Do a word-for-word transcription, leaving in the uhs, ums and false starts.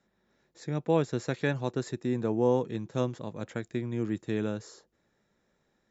Singapore is the second hottest city in the world in terms of attracting new retailers